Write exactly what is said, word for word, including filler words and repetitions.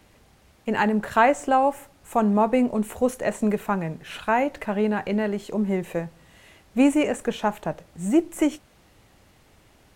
In einem Kreislauf von Mobbing und Frustessen gefangen, schreit Carina innerlich um Hilfe. Wie sie es geschafft hat, siebzig